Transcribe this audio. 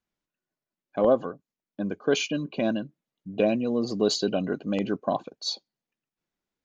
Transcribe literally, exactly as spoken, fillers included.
However, in the Christian canon, Daniel is listed under the major prophets.